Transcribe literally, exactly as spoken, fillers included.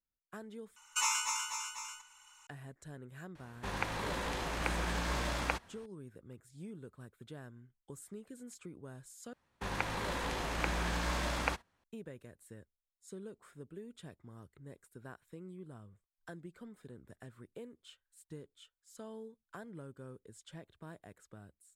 And your a head-turning handbag, jewelry that makes you look like the gem, or sneakers and streetwear so eBay gets it. So look for the blue check mark next to that thing you love, and be confident that every inch, stitch, sole, and logo is checked by experts.